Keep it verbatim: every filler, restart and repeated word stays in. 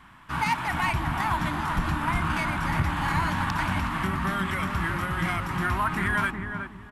Sat there by himself and he wanted to get it done. So I was excited. You're very good. You're very happy. You're lucky here that